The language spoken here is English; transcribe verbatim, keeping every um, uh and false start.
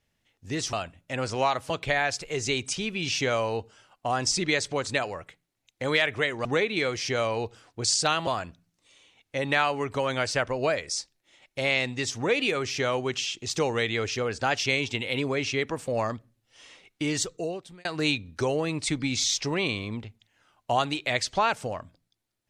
this run, and it was a lot of fun. Cast as a T V show on C B S Sports Network, and we had a great run. Radio show was simultaneous, and now we're going our separate ways. And this radio show, which is still a radio show, it's not changed in any way, shape, or form, is ultimately going to be streamed on the X platform.